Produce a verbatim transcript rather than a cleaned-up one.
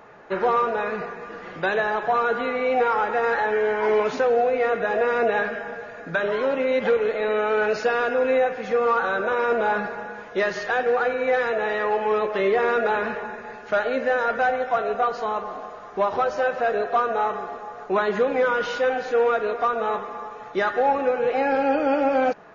عظامه بلى قادرين على أن نسوي بنانه بل يريد الإنسان ليفجر أمامه يسأل أيان يوم القيامة فإذا برق البصر وخسف القمر وجمع الشمس والقمر يقول الإنسان